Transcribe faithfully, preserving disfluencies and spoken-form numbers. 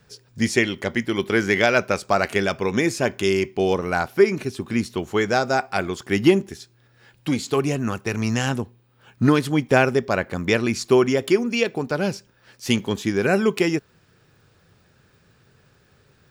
Dice el capítulo tres de Gálatas, para que la promesa que por la fe en Jesucristo fue dada a los creyentes. Tu historia no ha terminado. No es muy tarde para cambiar la historia que un día contarás, sin considerar lo que hayas